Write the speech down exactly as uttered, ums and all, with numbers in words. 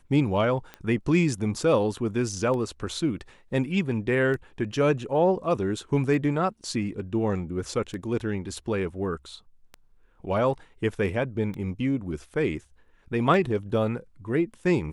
Meanwhile, they please themselves with this zealous pursuit, and even dare to judge all others whom they do not see adorned with such a glittering display of works. While, if they had been imbued with faith, they might have done great things